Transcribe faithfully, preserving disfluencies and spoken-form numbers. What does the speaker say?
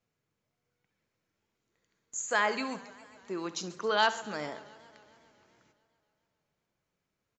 салют ты очень классная